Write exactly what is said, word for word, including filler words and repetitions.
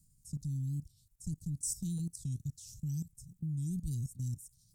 to doing to continue to attract new business